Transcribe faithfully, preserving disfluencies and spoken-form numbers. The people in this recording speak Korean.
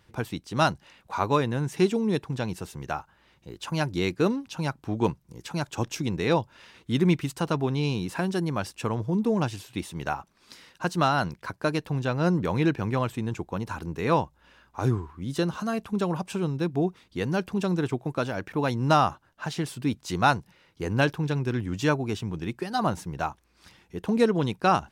할 수 있지만 과거에는 세 종류의 통장이 있었습니다. 청약예금, 청약부금, 청약저축인데요. 이름이 비슷하다 보니 사연자님 말씀처럼 혼동을 하실 수도 있습니다. 하지만 각각의 통장은 명의를 변경할 수 있는 조건이 다른데요. 아유, 이젠 하나의 통장으로 합쳐졌는데 뭐 옛날 통장들의 조건까지 알 필요가 있나 하실 수도 있지만 옛날 통장들을 유지하고 계신 분들이 꽤나 많습니다. 통계를 보니까